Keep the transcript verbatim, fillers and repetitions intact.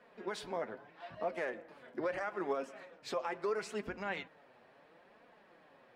We're smarter. Okay, what happened was, so I'd go to sleep at night.